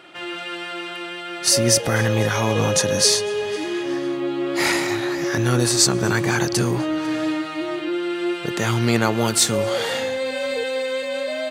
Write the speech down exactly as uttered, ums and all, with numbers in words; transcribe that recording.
See, it's burning me to hold on to this. I know this is something I gotta do, but that don't mean I want to.